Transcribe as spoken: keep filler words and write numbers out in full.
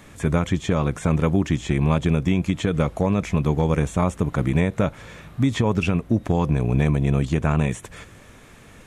Dačića, Aleksandra Vučića i Mlađana Dinkića da konačno dogovore sastav kabineta, bit će održan u podne u Nemanjinoj jedanaest.